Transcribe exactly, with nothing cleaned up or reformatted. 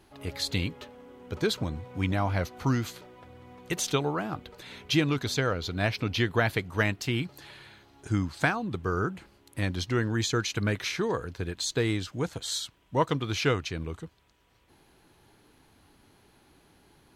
extinct, but this one we now have proof it's still around. Gianluca Serra is a National Geographic grantee who found the bird and is doing research to make sure that it stays with us. Welcome to the show, Gianluca.